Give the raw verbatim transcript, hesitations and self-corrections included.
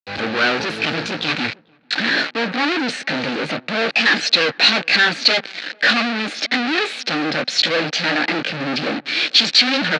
The world is coming together. Well, Barbara Scully is a broadcaster, podcaster, columnist, and now stand-up storyteller and comedian. She's turning her